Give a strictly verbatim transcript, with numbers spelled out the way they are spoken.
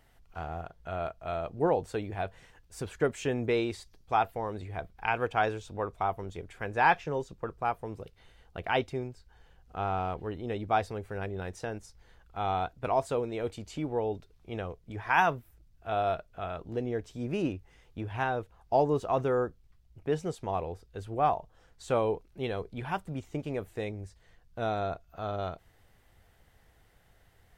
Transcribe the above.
uh, uh, uh, world. So you have subscription-based platforms, you have advertiser-supported platforms, you have transactional-supported platforms like like iTunes, uh, where you know you buy something for ninety-nine cents. Uh, but also in the O T T world, you know you have uh, uh, linear T V, you have all those other business models as well. So you know you have to be thinking of things uh, uh,